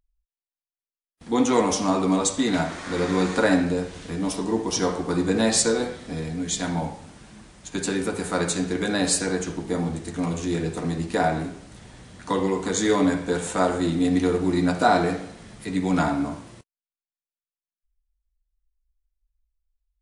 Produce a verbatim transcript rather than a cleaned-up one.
Buongiorno, sono Aldo Malaspina della Dual Trend. Il nostro gruppo si occupa di benessere, e noi siamo specializzati a fare centri benessere, ci occupiamo di tecnologie elettromedicali. Colgo l'occasione per farvi i miei migliori auguri di Natale e di buon anno.